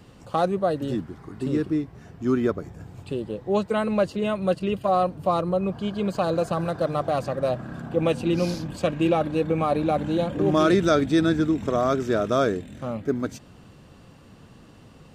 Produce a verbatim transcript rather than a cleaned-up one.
खाद भी पाई दी जी बिल्कुल डीएपी यूरिया पाई दा ठीक है। उस दौरान मछलियां मछली फार्म फार्मर ਨੂੰ ਕੀ ਕੀ ਮਸਾਇਲ ਦਾ ਸਾਹਮਣਾ ਕਰਨਾ ਪੈ ਸਕਦਾ ਹੈ ਕਿ ਮਛਲੀ ਨੂੰ ਸਰਦੀ ਲੱਗ ਜੇ ਬਿਮਾਰੀ ਲੱਗ ਜੇ ਜਾਂ ਬਿਮਾਰੀ ਲੱਗ ਜੇ ਨਾ ਜਦੋਂ ਖੁਰਾਕ ਜ਼ਿਆਦਾ ਹੋਏ ਤੇ